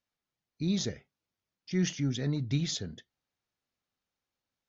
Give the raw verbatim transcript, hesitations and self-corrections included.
Easy. Just use any decent.